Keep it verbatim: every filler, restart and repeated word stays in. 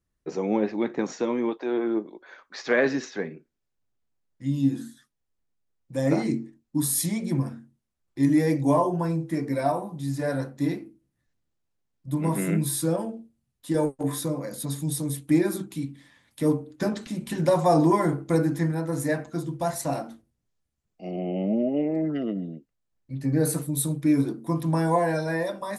Um é uma tensão e o outro é stress e strain. Isso. Daí, tá. O sigma, ele é igual a uma integral de zero a t de uma uhum. função que é o, são essas funções peso, que, que é o tanto que, que ele dá valor para determinadas épocas do passado. Hum. Entendeu? Essa função peso. Quanto maior ela é, mais